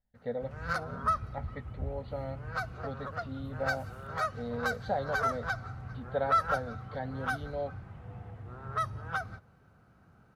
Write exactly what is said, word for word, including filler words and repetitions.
che era affettuosa, protettiva, eh, sai, no, come ti tratta il cagnolino